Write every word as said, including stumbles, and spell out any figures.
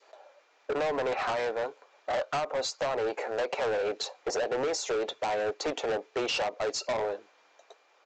Normally, however, an apostolic vicariate is administered by a titular bishop its own.